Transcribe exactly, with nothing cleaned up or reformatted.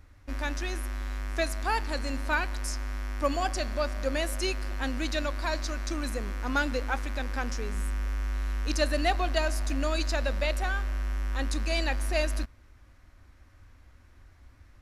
countries, FESPAC has in fact promoted both domestic and regional cultural tourism among the African countries. It has enabled us to know each other better and to gain access to